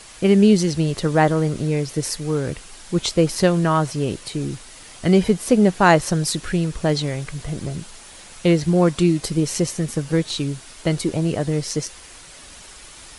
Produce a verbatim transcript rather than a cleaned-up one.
It amuses me to rattle in ears this word, which they so nauseate to, and if it signifies some supreme pleasure and contentment, it is more due to the assistance of virtue than to any other assistance.